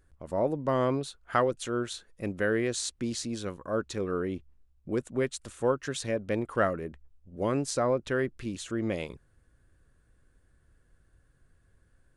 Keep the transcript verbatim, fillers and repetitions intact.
of all the bombs, howitzers, and various species of artillery with which the fortress had been crowded, one solitary piece remained.